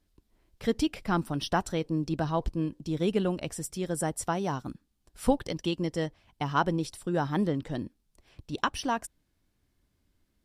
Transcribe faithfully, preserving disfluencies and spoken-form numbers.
Kritik kam von Stadträten, die behaupten, die Regelung existiere seit zwei Jahren. Vogt entgegnete, er habe nicht früher handeln können. Die Abschlags